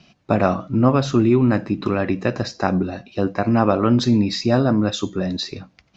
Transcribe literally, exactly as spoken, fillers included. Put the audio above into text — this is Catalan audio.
Però no va assolir una titularitat estable i alternava l'onze inicial amb la suplència.